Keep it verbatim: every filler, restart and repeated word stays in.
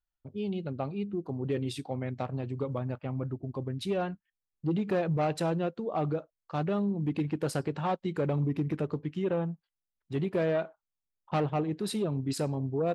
ini, tentang itu, kemudian isi komentarnya juga banyak yang mendukung kebencian. Jadi kayak bacanya tuh agak kadang bikin kita sakit hati, kadang bikin kita kepikiran. Jadi kayak hal-hal itu sih yang bisa membuat